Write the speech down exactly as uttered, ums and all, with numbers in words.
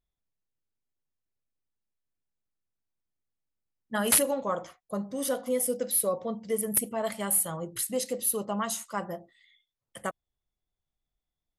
Não, isso eu concordo. Quando tu já conheces outra pessoa, a ponto de poderes antecipar a reação e de perceberes que a pessoa está mais focada.